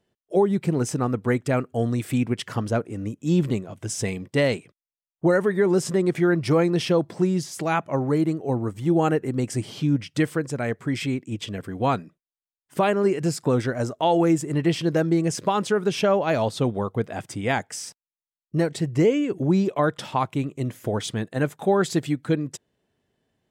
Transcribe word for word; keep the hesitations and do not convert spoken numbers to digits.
Or you can listen on the Breakdown Only feed, which comes out in the evening of the same day. Wherever you're listening, if you're enjoying the show, please slap a rating or review on it. It makes a huge difference, and I appreciate each and every one. Finally, a disclosure as always, in addition to them being a sponsor of the show, I also work with F T X. Now, today we are talking enforcement, and of course, if you couldn't